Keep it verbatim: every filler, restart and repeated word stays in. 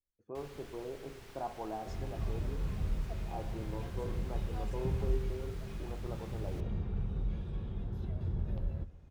Eso se puede extrapolar de la serie a que no, sol- a que no todo puede ser una sola cosa en la vida.